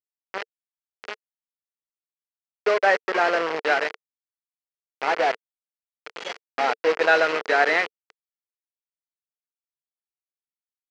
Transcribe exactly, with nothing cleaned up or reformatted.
तो गाइस फिलहाल हम जा रहे हैं, कहाँ जा रहे हैं? हाँ तो फिलहाल हम लोग जा रहे हैं